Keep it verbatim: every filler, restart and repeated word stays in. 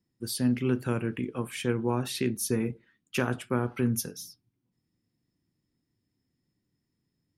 the central authority of Sherwa Shidze Chachba Princess.